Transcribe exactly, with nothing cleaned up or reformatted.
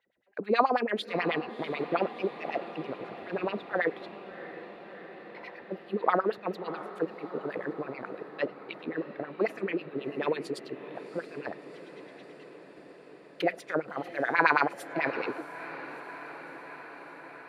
You are responsible for the people that are going out with, but if you're with somebody who you know is just a person that gets drunk off their